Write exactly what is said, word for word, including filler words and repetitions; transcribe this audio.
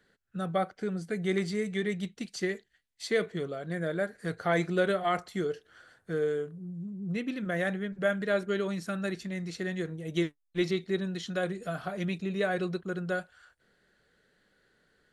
baktığımızda geleceğe göre gittikçe şey yapıyorlar, ne derler, E, kaygıları artıyor. E, Ne bileyim ben, yani ben ben biraz böyle o insanlar için endişeleniyorum. Ya, geleceklerin dışında, ha, emekliliğe ayrıldıklarında